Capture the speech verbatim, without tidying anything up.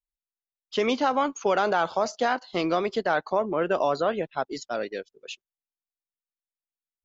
که میتوان فوراً درخواست کرد هنگامی که در کار مورد آزار یا تبعیض قرار گرفته باشیم.